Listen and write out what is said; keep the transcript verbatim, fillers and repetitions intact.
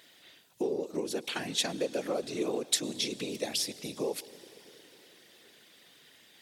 او روز پنجشنبه به رادیو تو جی بی در سیدنی گفت